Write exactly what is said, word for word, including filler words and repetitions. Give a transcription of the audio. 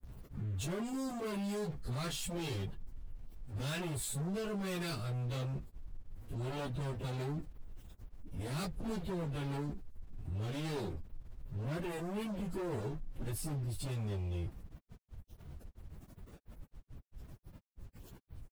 జమ్మూ మరియు కాశ్మీర్ దాని సుందరమైన అందం, పూల తోటలు, యాప్ల తోటలు మరియు మరెన్నింటికో ప్రసిద్ధి చెందింది.